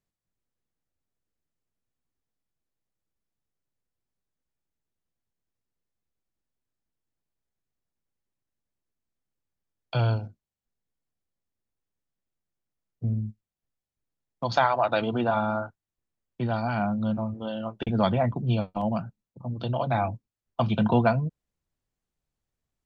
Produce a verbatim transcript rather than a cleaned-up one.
Ờ, ừ. Không sao mà tại vì bây giờ bây giờ hả, người nó người nó tiếng giỏi tiếng Anh cũng nhiều mà không có tới nỗi nào, ông chỉ cần cố gắng.